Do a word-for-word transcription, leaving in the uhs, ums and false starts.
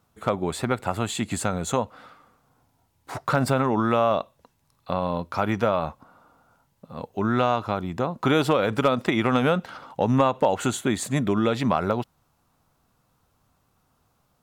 하고 새벽 다섯 시 기상에서 북한산을 올라 어, 가리다 어, 올라가리다. 그래서 애들한테 일어나면 엄마 아빠 없을 수도 있으니 놀라지 말라고.